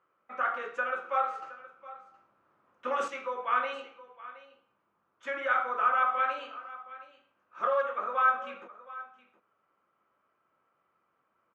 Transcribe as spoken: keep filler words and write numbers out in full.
के चरण स्पर्श, तुलसी को पानी, चिड़िया को दाना पानी, हर रोज भगवान की